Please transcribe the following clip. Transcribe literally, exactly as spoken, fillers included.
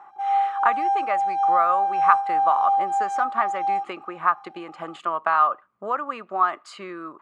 I do think as we grow, we have to evolve. And so sometimes I do think we have to be intentional about what do we want to